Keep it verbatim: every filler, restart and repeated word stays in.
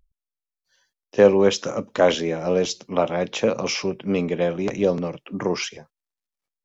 Té a l'oest Abkhàzia, a l'est la Ratxa, al sud Mingrèlia i al nord Rússia.